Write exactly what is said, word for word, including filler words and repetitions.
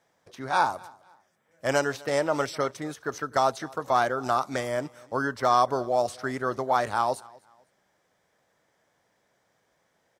that you have. And understand, I'm going to show it to you in the scripture, God's your provider, not man or your job or Wall Street or the White House.